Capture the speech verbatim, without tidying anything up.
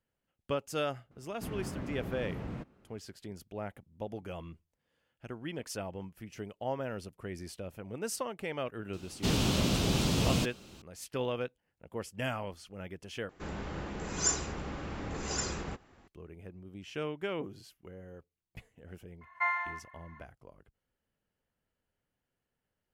But uh, his last release through D F A, twenty sixteen's Black Bubblegum, had a remix album featuring all manners of crazy stuff. And when this song came out earlier this year, I loved it, and I still love it. And of course, now is when I get to share it. Exploding Head Movie Show goes, where everything is on backlog.